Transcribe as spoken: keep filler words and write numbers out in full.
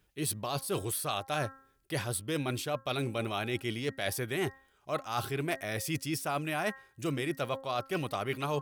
اس بات سے غصہ آتا ہے کہ حسبِ منشاء پلنگ بنوانے کے لیے پیسے دیں اور آخر میں ایسی چیز سامنے آئے جو میری توقعات کے مطابق نہ ہو۔